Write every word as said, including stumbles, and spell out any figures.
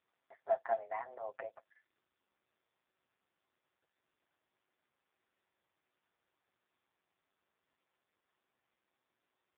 ¿Estás caminando o qué?